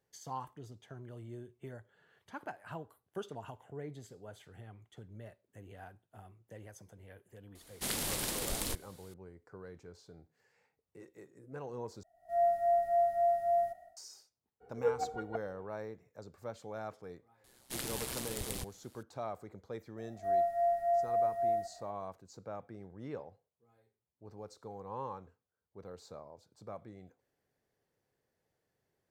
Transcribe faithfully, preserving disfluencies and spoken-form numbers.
soft is the term you'll hear. Talk about how, first of all, how courageous it was for him to admit that he had um, that he had something he had, that he was facing. So unbelievably courageous, and it, it, mental illness is the mask we wear, right? As a professional athlete, right. We can overcome anything. We're super tough. We can play through injury. It's not about being soft. It's about being real, right, with what's going on with ourselves. It's about being